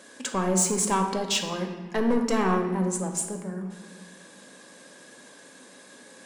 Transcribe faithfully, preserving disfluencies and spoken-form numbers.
Twice he stopped dead short and looked down at his left slipper.